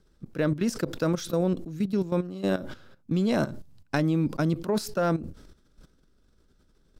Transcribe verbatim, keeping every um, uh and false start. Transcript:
прям близко, потому что он увидел во мне меня, а не, а не просто